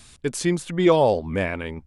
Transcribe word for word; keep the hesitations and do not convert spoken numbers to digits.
It seems to be all Manning.